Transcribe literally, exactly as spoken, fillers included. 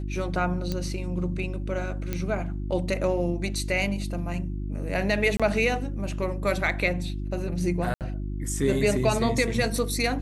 juntámos-nos assim um grupinho para, para jogar. Ou, te, ou beach ténis também, é na mesma rede, mas com, com as raquetes, fazemos igual. Sim, Depende, sim, quando sim, não temos sim. gente suficiente,